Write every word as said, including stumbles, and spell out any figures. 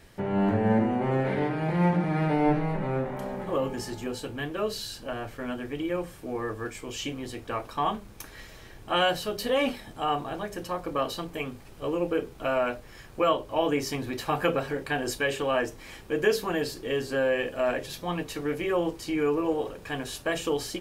Hello, this is Joseph Mendoz uh, for another video for virtual sheet music dot com. Uh, so today um, I'd like to talk about something a little bit, uh, well, all these things we talk about are kind of specialized, but this one is, is uh, uh, I just wanted to reveal to you a little kind of special secret